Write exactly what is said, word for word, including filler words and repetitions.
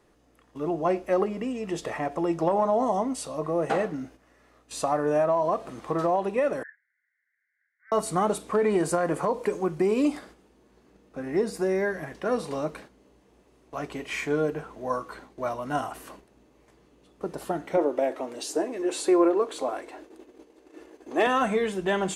little white L E D just happily glowing along, so I'll go ahead and solder that all up and put it all together. Well, it's not as pretty as I'd have hoped it would be, but it is there, and it does look like it should work well enough. So put the front cover back on this thing and just see what it looks like. Now here's the demonstration.